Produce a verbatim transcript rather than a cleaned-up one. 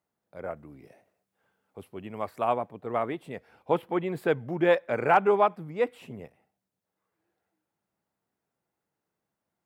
raduje. Hospodinova sláva potrvá věčně. Hospodin se bude radovat věčně.